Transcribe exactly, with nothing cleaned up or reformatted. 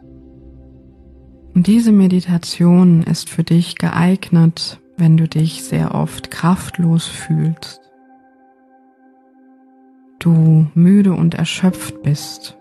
Und diese Meditation ist für dich geeignet, wenn du dich sehr oft kraftlos fühlst, du müde und erschöpft bist